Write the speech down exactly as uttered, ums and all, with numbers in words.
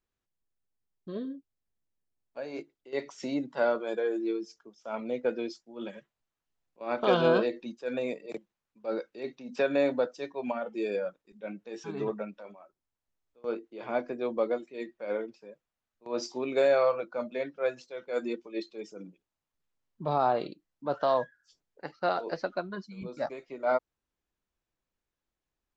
हम्म। भाई एक सीन था मेरे जो स्कू- सामने का जो स्कूल है, वहाँ का हाँ जो हाँ। एक टीचर ने एक ब- एक टीचर ने एक बच्चे को मार दिया यार, एक डंडे से अरे। दो डंडा मार। तो यहाँ के जो बगल के एक पेरेंट्स है, तो वो स्कूल गए और कंप्लेंट रजिस्टर कर दिए पुलिस स्टेशन में। भाई बताओ, ऐसा तो, ऐसा करना चाहिए तो क्या? उसके खिलाफ